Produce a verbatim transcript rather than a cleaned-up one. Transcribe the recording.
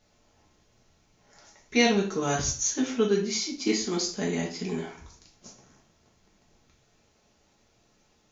Первый класс. Цифры до десяти самостоятельно.